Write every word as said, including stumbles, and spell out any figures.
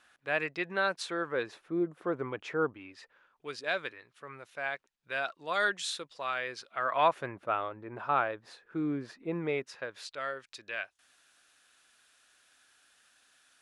That it did not serve as food for the mature bees was evident from the fact that large supplies are often found in hives whose inmates have starved to death.